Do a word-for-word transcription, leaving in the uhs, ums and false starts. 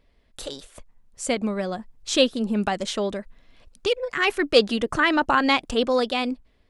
"Keith," said Marilla, shaking him by the shoulder, "didn't I forbid you to climb up on that table again?